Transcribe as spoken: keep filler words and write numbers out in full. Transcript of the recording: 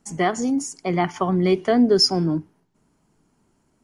Sverzins est la forme lettone de son nom.